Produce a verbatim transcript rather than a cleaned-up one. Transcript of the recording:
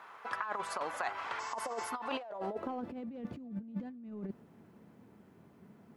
კარუსელზე. ასევე ცნობილია, რომ მოქალაქეები ერთი უბნიდან მეორე